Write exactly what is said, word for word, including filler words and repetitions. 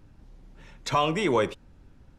场地我也。